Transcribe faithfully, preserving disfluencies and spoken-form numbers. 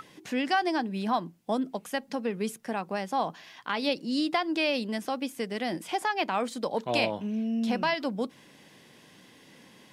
불가능한 위험, unacceptable risk라고 해서 아예 이 단계에 있는 서비스들은 세상에 나올 수도 없게 어. 음. 개발도 못